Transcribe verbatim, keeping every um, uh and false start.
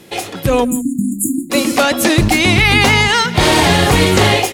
Don't think but to give every day.